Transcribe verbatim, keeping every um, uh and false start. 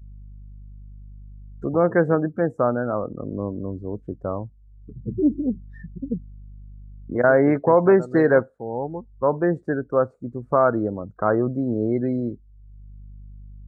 Tudo é uma questão de pensar, né? na- no- no- nos outros e tal. E Você tem aí, que qual pensar da melhor besteira, forma. qual besteira tu acha que tu faria, mano? Caiu o dinheiro e